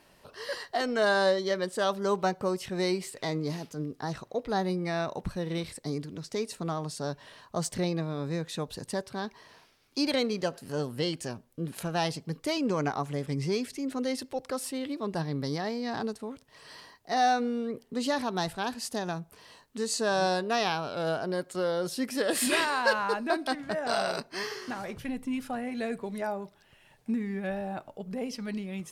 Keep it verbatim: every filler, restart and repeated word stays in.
En uh, jij bent zelf loopbaancoach geweest en je hebt een eigen opleiding uh, opgericht. En je doet nog steeds van alles uh, als trainer van workshops, et cetera. Iedereen die dat wil weten, verwijs ik meteen door naar aflevering zeventien van deze podcastserie. Want daarin ben jij uh, aan het woord. Um, dus jij gaat mij vragen stellen. Dus, uh, nou ja, uh, Annette, uh, succes. Ja, dankjewel. Nou, ik vind het in ieder geval heel leuk om jou nu uh, op deze manier iets